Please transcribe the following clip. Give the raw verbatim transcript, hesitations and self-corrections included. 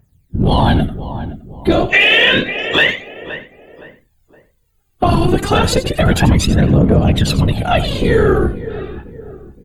one, go. And play. Oh, the classic. Every time I see that logo, I just want to hear, I hear